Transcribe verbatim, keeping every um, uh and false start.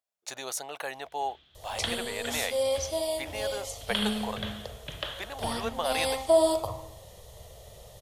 കുറച്ച് ദിവസങ്ങൾ കഴിഞ്ഞപ്പോ ഭയങ്കര വേദനയായി. പിന്നെ അത് പെട്ടെന്ന് കുറഞ്ഞു. പിന്നെ മുഴുവൻ മാറിയത്.